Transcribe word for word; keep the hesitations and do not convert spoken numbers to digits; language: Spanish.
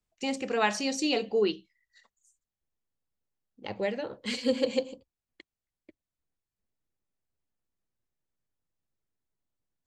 tienes que probar sí o sí el Q I. ¿De acuerdo?